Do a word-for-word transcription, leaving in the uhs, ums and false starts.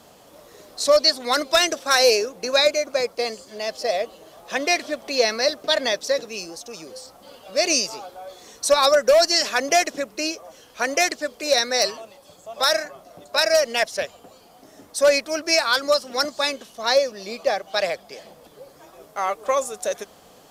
So this one point five divided by ten knapsack, one hundred fifty milliliters per knapsack we used to use. Very easy. So our dose is one hundred fifty milliliters per, per knapsack. So it will be almost one point five liter per hectare. Across the